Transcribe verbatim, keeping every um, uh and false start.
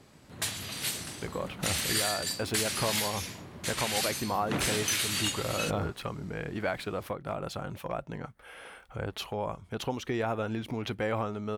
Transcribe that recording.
Det er godt. Ja. Jeg, altså, jeg kommer, jeg kommer jo rigtig meget i kredse, som du gør, ja. Tommy, med iværksættere, folk, der har deres egne forretninger. Og jeg tror, jeg tror måske, jeg har været en lille smule tilbageholdende med